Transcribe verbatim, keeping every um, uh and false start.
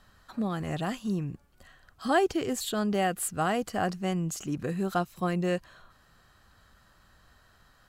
Rahim. Heute ist schon der zweite Advent, liebe Hörerfreunde.